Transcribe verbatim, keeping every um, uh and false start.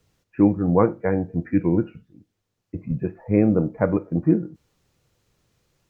Children won't gain computer literacy if you just hand them tablet computers.